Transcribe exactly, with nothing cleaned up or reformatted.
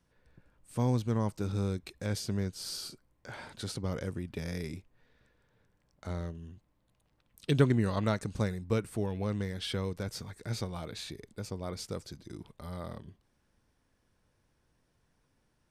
Phone's been off the hook. Estimates just about every day. Um, and don't get me wrong, I'm not complaining, but for a one man show, that's like that's a lot of shit. That's a lot of stuff to do. Um,